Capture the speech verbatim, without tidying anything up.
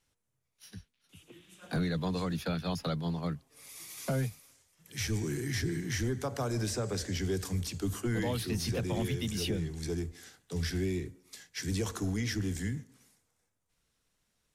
Ah oui, la banderole, il fait référence à la banderole. Ah oui. Je je je vais pas parler de ça parce que je vais être un petit peu cru. Bon, si tu n'as pas envie, démissionne. Vous allez. Donc je vais je vais dire que oui, je l'ai vu.